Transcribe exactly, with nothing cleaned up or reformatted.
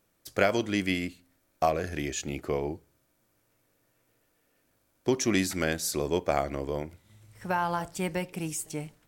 spravodlivých, ale hriešníkov. Počuli sme slovo Pánovo. Chvála Tebe, Kriste.